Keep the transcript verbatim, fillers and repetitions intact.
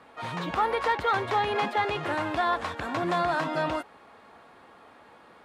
Chikonde cha choncho ine chanikanga amuna wanga